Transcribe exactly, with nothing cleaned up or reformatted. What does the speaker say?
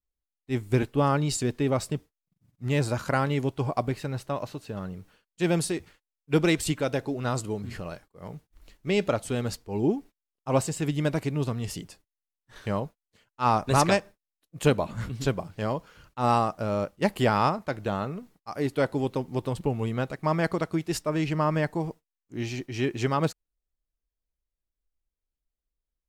ty virtuální světy vlastně mě zachrání od toho, abych se nestal asociálním. Že vem si dobrý příklad jako u nás dvou, Michale. Jako, jo. My pracujeme spolu a vlastně se vidíme tak jednou za měsíc. Jo? A Dneska. máme třeba, třeba, jo. A uh, jak já, tak Dan, a i to jako o tom, o tom spolu mluvíme, tak máme jako takový ty stavy, že máme jako, že, že, že máme